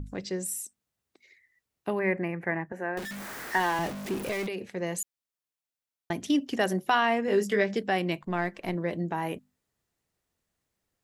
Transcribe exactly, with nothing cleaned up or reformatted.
which is a weird name for an episode. Uh, the air date for this, nineteenth, two thousand five. It was directed by Nick Mark and written by